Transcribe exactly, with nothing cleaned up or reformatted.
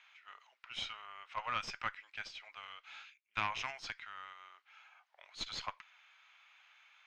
En plus, enfin euh, voilà, c'est pas qu'une question de d'argent, c'est que on, ce sera